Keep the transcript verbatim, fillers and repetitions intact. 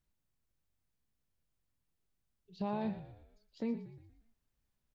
Total. Klingt